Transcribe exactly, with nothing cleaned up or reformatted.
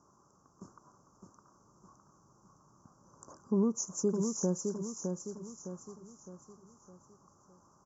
лучше через час